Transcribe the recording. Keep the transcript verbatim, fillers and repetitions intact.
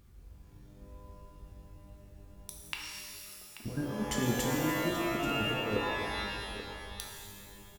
Tuntum.